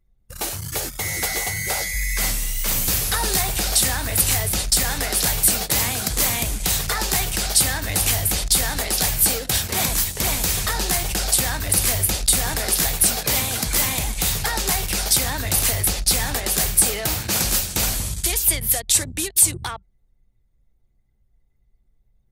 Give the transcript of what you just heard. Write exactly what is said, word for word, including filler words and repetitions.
Tribute to our